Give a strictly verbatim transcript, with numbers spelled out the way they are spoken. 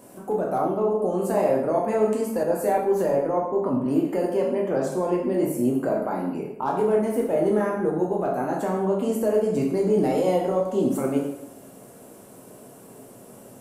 आपको बताऊंगा वो कौन सा एयर ड्रॉप है और किस तरह से आप उस एयर ड्रॉप को कंप्लीट करके अपने ट्रस्ट वॉलेट में रिसीव कर पाएंगे। आगे बढ़ने से पहले मैं आप लोगों को बताना चाहूंगा कि इस तरह के जितने भी नए एयर ड्रॉप की इंफॉर्मेशन